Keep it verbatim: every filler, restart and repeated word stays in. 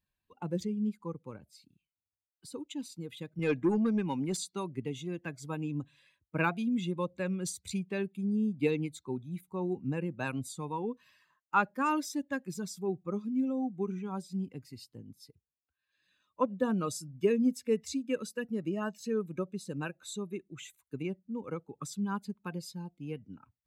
a veřejných korporací. Současně však měl dům mimo město, kde žil takzvaným pravým životem s přítelkyní dělnickou dívkou Mary Burnsovou a kál se tak za svou prohnilou buržoazní existenci. Oddanost dělnické třídě ostatně vyjádřil v dopise Marxovi už v květnu roku osmnáct set padesát jedna.